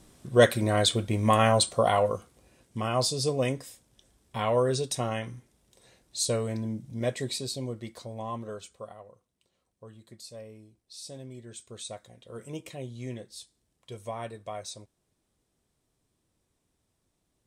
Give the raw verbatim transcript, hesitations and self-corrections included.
recognize would be miles per hour. Miles is a length, hour is a time. So in the metric system would be kilometers per hour. Or you could say centimeters per second, or any kind of units divided by some.